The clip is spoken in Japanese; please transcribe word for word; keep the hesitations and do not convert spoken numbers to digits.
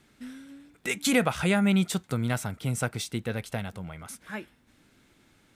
できれば早めにちょっと皆さん検索していただきたいなと思います。はい